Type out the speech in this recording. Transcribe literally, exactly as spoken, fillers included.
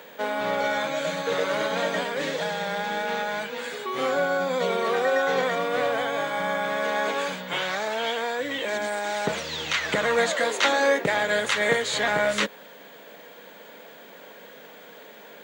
Gotta rich cause I got a vision.